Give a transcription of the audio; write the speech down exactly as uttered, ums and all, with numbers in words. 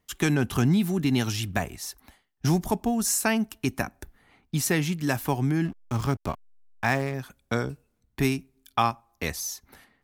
que notre niveau d'énergie baisse. Je vous propose cinq étapes. Il s'agit de la formule REPAS. R E P A S.